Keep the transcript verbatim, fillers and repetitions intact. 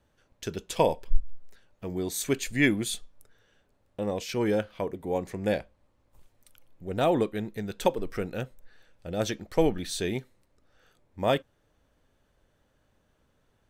to the top, and we'll switch views, and I'll show you how to go on from there. We're now looking in the top of the printer, and as you can probably see, my